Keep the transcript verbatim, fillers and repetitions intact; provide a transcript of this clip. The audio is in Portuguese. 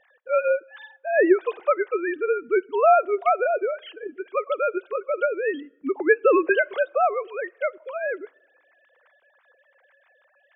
Eu só sabia fazer isso, era dois pro lado, quadrado, dois pro quadrado, dois pro quadrado. No começo da luta já começava, o moleque ficava com ego.